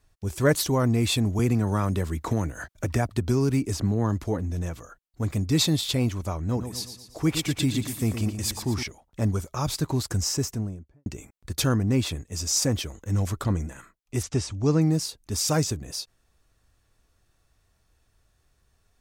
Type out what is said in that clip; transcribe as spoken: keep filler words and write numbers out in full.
With threats to our nation waiting around every corner, adaptability is more important than ever. When conditions change without notice, quick strategic thinking is crucial. And with obstacles consistently impending, determination is essential in overcoming them. It's this willingness, decisiveness,